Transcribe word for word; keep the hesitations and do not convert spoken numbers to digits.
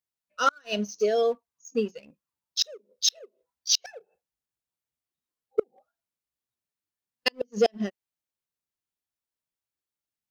I am still sneezing. Choo, choo, choo. And Missus M has